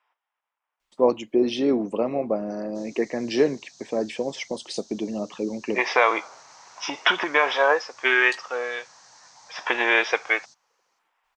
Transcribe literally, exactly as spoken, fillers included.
Sport du P S G ou vraiment ben, quelqu'un de jeune qui peut faire la différence, je pense que ça peut devenir un très grand club. C'est ça, oui. Si tout est bien géré, ça peut être, euh, ça peut, ça peut être